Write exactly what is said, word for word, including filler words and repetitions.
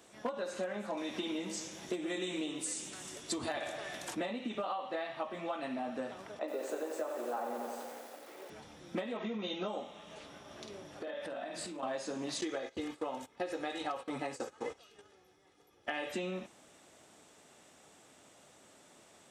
What does caring community means? It really means to have many people out there helping one another, and there's certain self-reliance. Many of you may know that uh, M C Y S, the ministry where I came from, has a many helping hands approach. And I think